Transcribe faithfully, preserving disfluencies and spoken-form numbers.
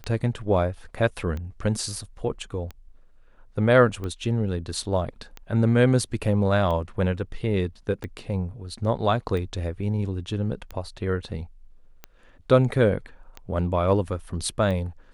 taken to wife Catherine, Princess of Portugal. The marriage was generally disliked, and the murmurs became loud when it appeared that the king was not likely to have any legitimate posterity. Dunkirk, won by Oliver from Spain,